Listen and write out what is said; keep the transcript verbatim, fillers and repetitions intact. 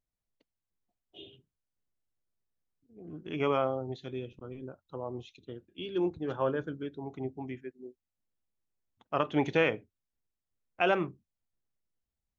إجابة مثالية شوية، لا طبعا مش كتاب. إيه اللي ممكن يبقى حواليا في البيت وممكن يكون بيفيدني؟ قربت من كتاب. قلم.